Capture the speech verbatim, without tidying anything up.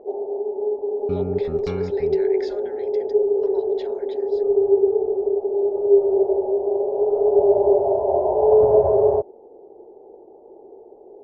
Hopkins was later exonerated of all charges.